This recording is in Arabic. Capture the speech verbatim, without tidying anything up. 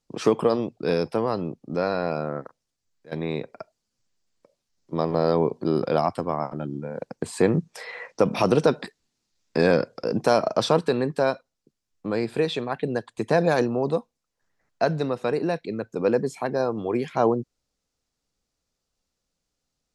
شكرا. آه، طبعا ده يعني معنى العتبة على ال- السن. طب حضرتك، آه، انت اشرت ان انت ما يفرقش معاك انك تتابع الموضة قد ما فارق لك انك تبقى لابس حاجة مريحة وانت